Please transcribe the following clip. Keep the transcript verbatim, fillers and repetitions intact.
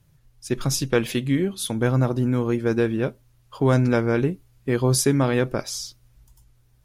Ses principales figures sont Bernardino Rivadavia, Juan Lavalle et José María Paz.